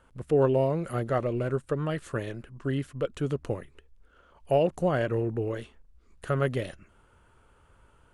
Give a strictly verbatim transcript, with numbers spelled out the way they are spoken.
Before long I got a letter from my friend, brief but to the point. "All quiet, old boy. Come again."